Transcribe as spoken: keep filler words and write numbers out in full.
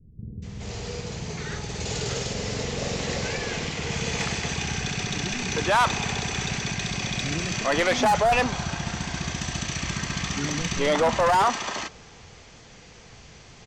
Good job. Want to give it a shot, Brendan? You gonna go for a round?